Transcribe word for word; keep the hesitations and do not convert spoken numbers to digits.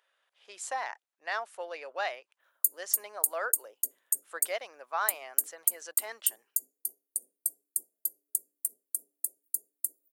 He sat, now fully awake, listening alertly, forgetting the viands in his attention.